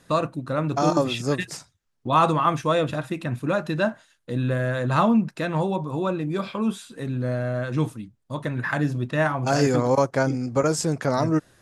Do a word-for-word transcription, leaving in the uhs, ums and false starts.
ستارك والكلام ده كله اه في الشمال، بالظبط. وقعدوا معاهم شويه مش عارف ايه. كان في الوقت ده ال- الهاوند كان هو هو اللي بيحرس ال- جوفري، هو كان الحارس بتاعه مش عارف ايه. ايوه هو كان براسن كان عامله